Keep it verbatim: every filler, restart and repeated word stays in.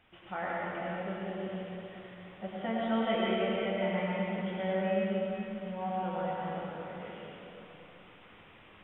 part of this is essential that you get in and I can carry along the way.